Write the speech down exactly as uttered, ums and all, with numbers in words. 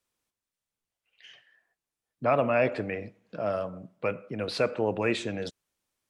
Not a myectomy, um, but you know, septal ablation is